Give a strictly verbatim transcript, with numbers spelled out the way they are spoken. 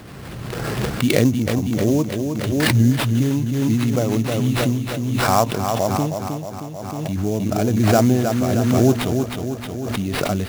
Die Enden vom Brot, die Müschen, wie sie bei uns hießen, hart und trocken, die wurden alle gesammelt für eine Brotsorte. Die ist alles